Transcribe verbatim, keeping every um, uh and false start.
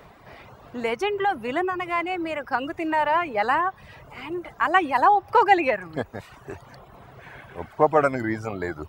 లెజెండ్లో villain అనగానే మీరు కంగు తిన్నారా? ఎలా అండ్ అలా ఎలా ఒప్పుకోగలిగారు? ఒప్పుకోపడానికి రీజన్ లేదు.